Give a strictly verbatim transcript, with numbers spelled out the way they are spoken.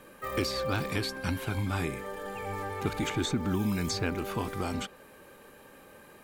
Es war erst Anfang Mai, doch die Schlüsselblumen in Sandalford waren